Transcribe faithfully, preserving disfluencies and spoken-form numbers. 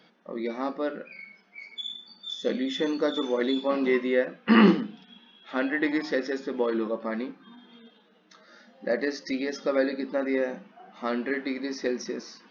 अब यहाँ पर सॉल्यूशन का जो बॉइलिंग पॉइंट दे दिया है हंड्रेड डिग्री सेल्सियस पे बॉईल होगा पानी, दैट इज टी एस का वैल्यू कितना दिया है हंड्रेड डिग्री सेल्सियस।